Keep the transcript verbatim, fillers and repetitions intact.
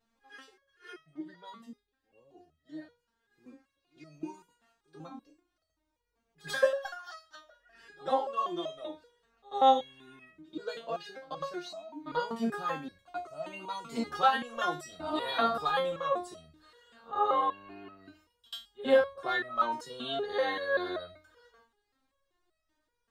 Moving mountain? Oh, yeah. You move the mountain? no, no, no, no. Um, you like Usher, Usher song? Mountain climbing. Climbing mountain. Climbing mountain. Yeah, climbing mountain. Um, yeah, climbing mountain and...